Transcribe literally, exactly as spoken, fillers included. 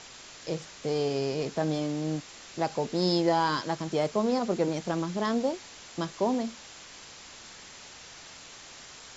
Este, también la comida, la cantidad de comida, porque mientras más grande, más come.